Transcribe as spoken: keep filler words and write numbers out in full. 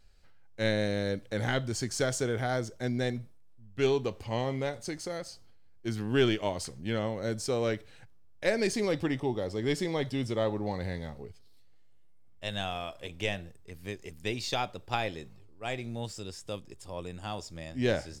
and and have the success that it has, and then build upon that success is really awesome, you know? And so like, and they seem like pretty cool guys. Like they seem like dudes that I would want to hang out with. And uh, again, if it, if they shot the pilot, writing most of the stuff, it's all in house, man. Yeah, it's just,